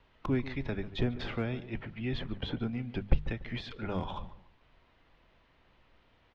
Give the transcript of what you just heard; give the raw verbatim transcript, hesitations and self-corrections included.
coécrite avec James Frey et publiée sous le pseudonyme de Pittacus Lore.